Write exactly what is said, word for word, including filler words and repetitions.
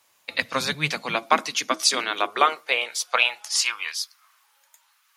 È proseguita con la partecipazione alla Blancpain Sprint Series.